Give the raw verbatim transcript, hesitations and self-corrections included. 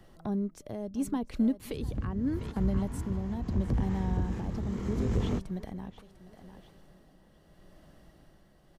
Und äh, diesmal knüpfe ich an an den letzten Monat mit einer weiteren Gruselgeschichte, mit einer